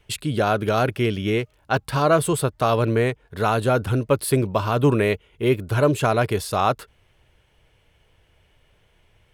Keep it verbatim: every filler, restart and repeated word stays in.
اس کی یادگار کے لیے اٹھارہ سو ستاون میں راجہ دھنپت سنگھ بہادر نے ایک دھرم شالہ کے ساتھ